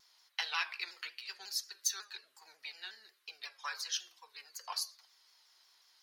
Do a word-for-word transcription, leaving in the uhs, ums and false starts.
Er lag im Regierungsbezirk Gumbinnen in der preußischen Provinz Ostpreußen.